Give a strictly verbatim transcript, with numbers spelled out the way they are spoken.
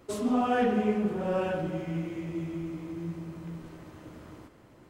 Smiling valley.